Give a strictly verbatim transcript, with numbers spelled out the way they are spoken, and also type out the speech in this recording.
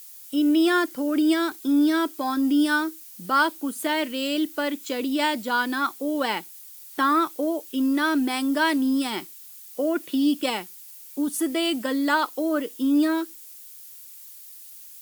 इन्नियां थोह्ड़ियां इ'यां पौंदियां बा कुसै रेल पर चढ़ियै जाना होऐ तां ओह् इन्ना मैंह्गा नी ऐ ओह् ठीक ऐ उसदे गल्ला होर इ'यां